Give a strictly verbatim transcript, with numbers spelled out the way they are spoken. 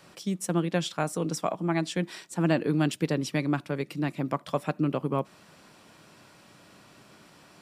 Kiez, Samariterstraße und das war auch immer ganz schön. Das haben wir dann irgendwann später nicht mehr gemacht, weil wir Kinder keinen Bock drauf hatten und auch überhaupt